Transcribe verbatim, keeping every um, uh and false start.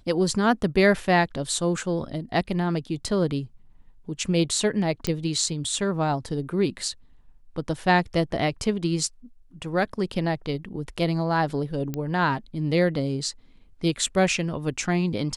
It was not the bare fact of social and economic utility which made certain activities seem servile to the Greeks, but the fact that the activities directly connected with getting a livelihood were not, in their days, the expression of a trained and